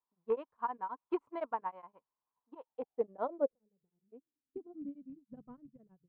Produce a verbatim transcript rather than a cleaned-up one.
یہ کھانا کس نے بنایا ہے؟ یہ اتنا مسالہ دار ہے کہ وہ میری زبان جلا دے